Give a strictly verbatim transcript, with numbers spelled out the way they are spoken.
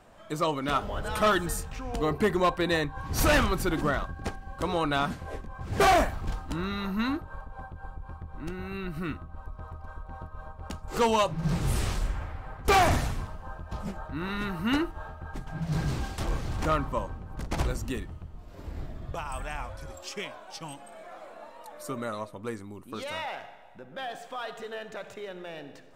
It's over now. Curtains. Gonna pick him up and then slam him to the ground. Come on now. Bam! Mm-hmm. Mm-hmm. Go up. Bam! Mm-hmm. Done for. Let's get it. Bow down to the champ, chump. Still, man, I lost my blazing mood the first yeah, time. Yeah, the best fighting entertainment.